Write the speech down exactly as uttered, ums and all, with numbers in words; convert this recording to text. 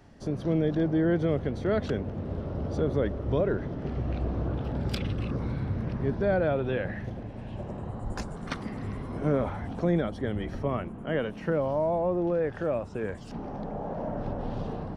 since when they did the original construction. Stuff's like butter. Get that out of there. Ugh, cleanup's gonna be fun. I gotta trail all the way across here.